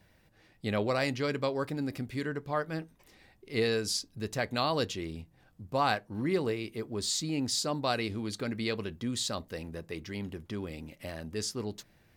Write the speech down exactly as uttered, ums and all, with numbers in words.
You know, what I enjoyed about working in the computer department is the technology, but really it was seeing somebody who was going to be able to do something that they dreamed of doing. And this little t-